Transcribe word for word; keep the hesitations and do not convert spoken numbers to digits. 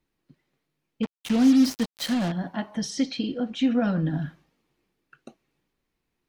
It joins the Ter at the city of Girona.